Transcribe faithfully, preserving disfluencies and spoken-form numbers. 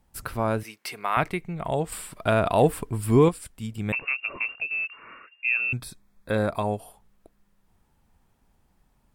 quasi Thematiken auf, äh, aufwirft, die die Menschen und äh, auch